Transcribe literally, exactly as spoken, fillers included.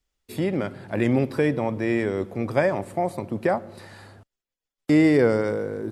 Films, à les montrer dans des euh, congrès, en France en tout cas. Et euh,